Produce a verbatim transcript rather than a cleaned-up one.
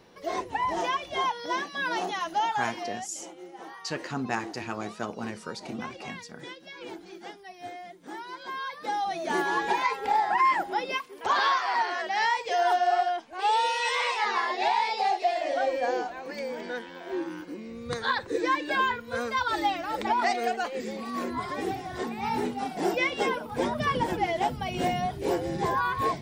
practice to come back to how I felt when I first came out of cancer.